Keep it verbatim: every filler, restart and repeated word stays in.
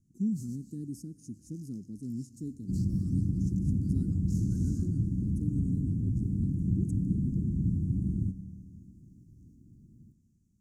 की हांवें त्या दिसाक शिक्षक जावपाचो निश्चय केलो आनी हांव शिक्षक जालो आनी तो म्हत्वाचो निर्णय म्हाका जिवनांत खुबूच उपयोगी पडलो.